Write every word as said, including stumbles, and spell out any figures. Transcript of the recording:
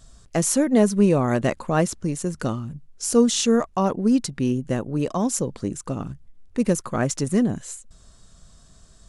As certain as we are that Christ pleases God, so sure ought we to be that we also please God, because Christ is in us.